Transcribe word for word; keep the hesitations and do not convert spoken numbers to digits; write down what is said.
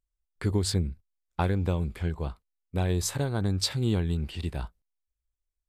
그곳은 아름다운 별과 나의 사랑하는 창이 열린 길이다.